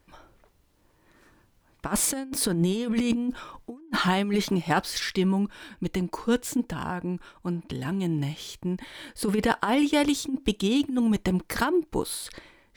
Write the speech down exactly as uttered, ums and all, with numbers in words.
Passend zur nebligen, unheimlichen Herbststimmung mit den kurzen Tagen und langen Nächten sowie der alljährlichen Begegnung mit dem Krampus